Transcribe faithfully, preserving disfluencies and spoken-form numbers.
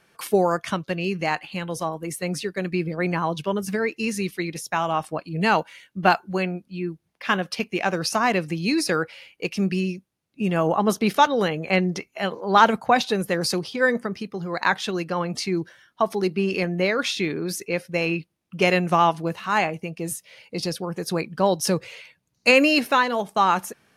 for a company that handles all these things, you're going to be very knowledgeable, and it's very easy for you to spout off what you know. But when you kind of take the other side of the user, it can be, you know, almost befuddling and a lot of questions there. So hearing from people who are actually going to hopefully be in their shoes if they get involved with Hai, I think is is just worth its weight in gold. So any final thoughts?